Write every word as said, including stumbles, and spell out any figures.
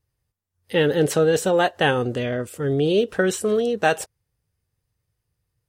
And and so there's a letdown there. For me, personally, that's